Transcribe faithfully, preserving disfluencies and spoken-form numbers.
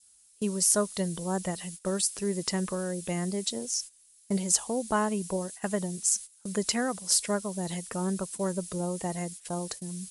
He was soaked in blood that had burst through the temporary bandages, and his whole body bore evidence of the terrible struggle that had gone before the blow that had felled him.